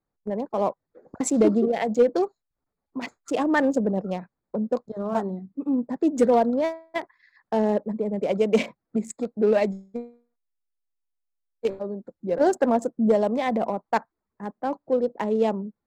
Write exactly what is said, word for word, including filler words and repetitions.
Sebenarnya kalau kasih dagingnya aja itu masih aman sebenarnya untuk Jeroan ya? mhm, tapi jeroannya, eee, nanti nanti aja deh, di-skip dulu aja. Terus termasuk di dalamnya ada otak atau kulit ayam.